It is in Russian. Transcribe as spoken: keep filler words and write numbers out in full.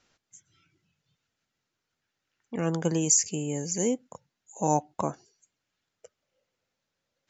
английский язык окко